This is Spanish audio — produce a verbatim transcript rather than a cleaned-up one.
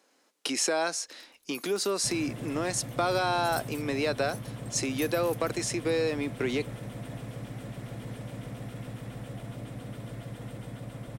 quizás, incluso si no es paga inmediata, si yo te hago partícipe de mi proyecto,